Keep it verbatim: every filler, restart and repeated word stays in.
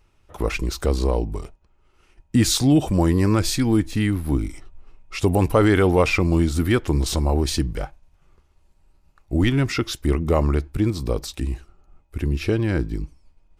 ваш не сказал бы. И слух мой не насилуйте и вы, чтобы он поверил вашему извету на самого себя. Уильям Шекспир, Гамлет, принц датский. Примечание один.